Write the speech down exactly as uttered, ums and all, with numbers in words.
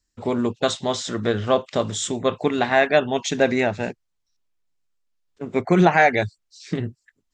كله بكاس مصر بالرابطة بالسوبر، كل حاجة الماتش ده بيها، فاهم؟ بكل حاجة.